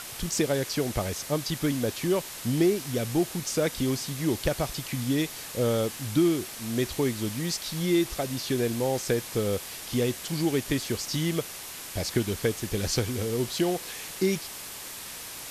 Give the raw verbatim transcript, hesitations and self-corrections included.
toutes ces réactions me paraissent un petit peu immatures, mais il y a beaucoup de ça qui est aussi dû au cas particulier euh, de Metro Exodus, qui est traditionnellement cette, euh, qui a toujours été sur Steam, parce que de fait c'était la seule euh, option, et